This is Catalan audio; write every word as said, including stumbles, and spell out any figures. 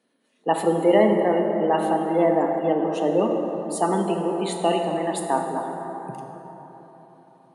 La frontera entre la Fenlleda i el Rosselló s'ha mantingut històricament estable.